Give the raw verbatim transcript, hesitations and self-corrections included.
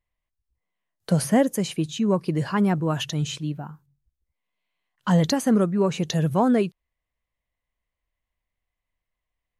To serce świeciło, kiedy Hania była szczęśliwa. Ale czasem robiło się czerwone i